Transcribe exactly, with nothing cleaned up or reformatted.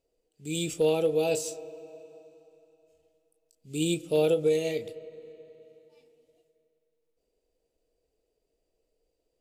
B for bus. B for bed.